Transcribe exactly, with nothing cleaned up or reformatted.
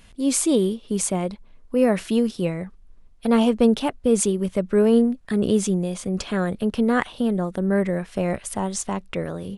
"You see," he said, "we are few here, and I have been kept busy with the brewing uneasiness in town and cannot handle the murder affair satisfactorily.